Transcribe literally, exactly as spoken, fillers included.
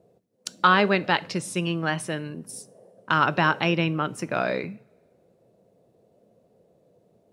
I went back to singing lessons uh, about eighteen months ago.